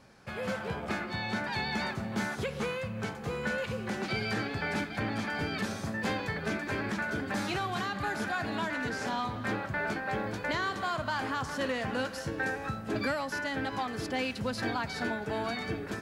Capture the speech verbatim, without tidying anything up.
You know, when I first started learning this song, now I thought about how silly it looks. A girl standing up on the stage whistling like some old boy.